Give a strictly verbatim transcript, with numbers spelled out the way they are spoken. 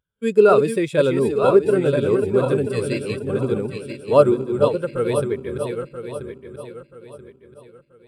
పూర్వీకుల అవశేషాలను పవిత్ర నదిలో నిమజ్జనం చేసి ఈ పండుగను వారు మొదట ప్రవేశపెట్టారు.